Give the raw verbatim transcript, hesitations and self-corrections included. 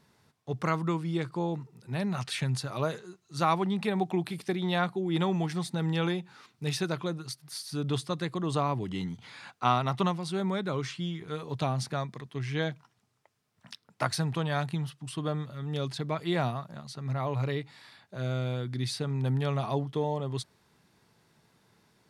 opravdový jako, ne nadšence, ale závodníky nebo kluky, který nějakou jinou možnost neměli, než se takhle dostat jako do závodění. A na to navazuje moje další otázka, protože tak jsem to nějakým způsobem měl třeba i já. Já jsem hrál hry, když jsem neměl na auto, nebo